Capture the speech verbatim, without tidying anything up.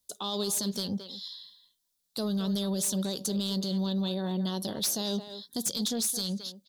always something going on there with some great demand in one way or another. So that's interesting.